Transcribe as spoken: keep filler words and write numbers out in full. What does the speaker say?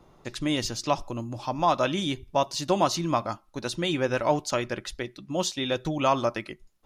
Eks meie seast lahkunud Muhammad Ali vaatasid oma silmaga, kuidas Mayweather outsideriks peetud Moslile tuule alla tegi.